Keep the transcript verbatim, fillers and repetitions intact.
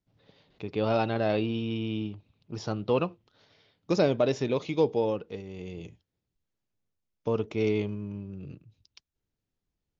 que el que va a ganar ahí es Santoro. Cosa que me parece lógico por, eh, porque mm,